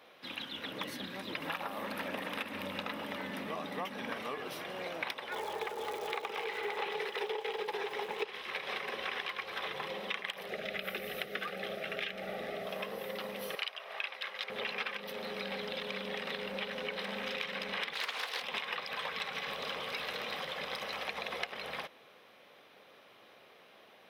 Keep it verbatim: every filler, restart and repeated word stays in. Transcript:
Got a grunt in there, notice.